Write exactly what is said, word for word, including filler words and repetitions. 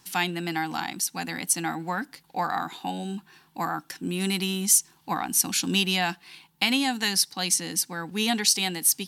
find them in our lives, whether it's in our work or our home or our communities or on social media, any of those places where we understand that speaking